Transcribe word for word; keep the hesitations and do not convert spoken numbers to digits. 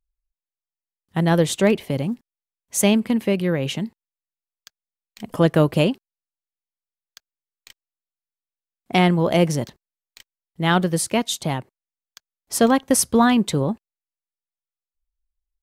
Another straight fitting, same configuration. Click OK. And we'll exit. Now to the Sketch tab. Select the Spline tool